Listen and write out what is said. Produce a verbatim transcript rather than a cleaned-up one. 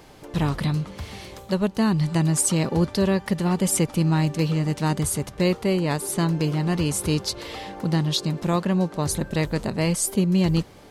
Program. Dobar dan, danas je utorak, dvadeseti maj dve hiljade dvadeset pete. Ja sam Biljana Ristić. U današnjem programu posle pregleda vesti Mija Nik...